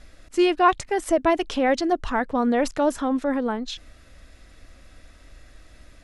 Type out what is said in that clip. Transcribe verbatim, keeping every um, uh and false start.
So you've got to go sit by the carriage in the park while Nurse goes home for her lunch.